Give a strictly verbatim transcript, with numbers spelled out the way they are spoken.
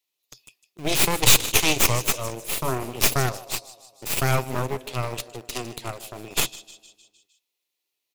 Refurbished train sets are formed as follows: the Froud motored cars per ten car formation.